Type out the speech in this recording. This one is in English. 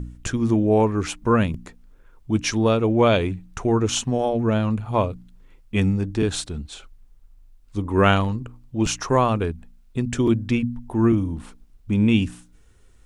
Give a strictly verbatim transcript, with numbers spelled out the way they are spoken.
to the water's brink, which led away toward a small round hut in the distance. The ground was trodden into a deep groove beneath